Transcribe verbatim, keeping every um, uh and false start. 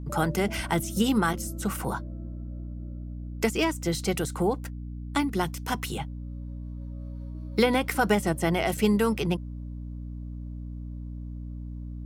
konnte als jemals zuvor. Das erste Stethoskop, ein Blatt Papier. Laennec verbessert seine Erfindung in den